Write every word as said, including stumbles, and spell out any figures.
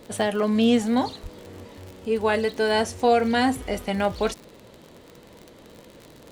pasar lo mismo. Igual de todas formas, este no por